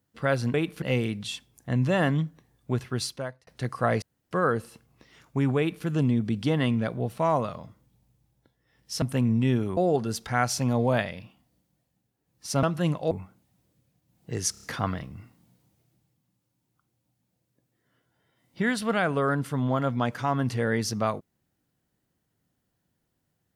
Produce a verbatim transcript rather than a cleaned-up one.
present, wait for age, and then, with respect to Christ's birth, we wait for the new beginning that will follow. Something new, old is passing away. Something old is coming. Here's what I learned from one of my commentaries about